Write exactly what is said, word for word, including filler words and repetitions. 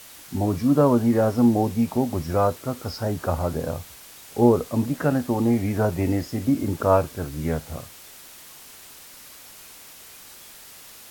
موجودہ وزیراعظم مودی کو گجرات کا قصائی کہا گیا اور امریکہ نے تو انہیں ویزا دینے سے بھی انکار کر دیا تھا۔